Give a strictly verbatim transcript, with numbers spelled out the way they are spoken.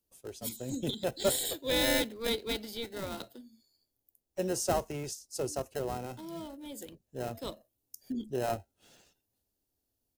or something. where, where where did you grow up? In the southeast, so South Carolina. Oh, amazing. Yeah. Cool. Yeah.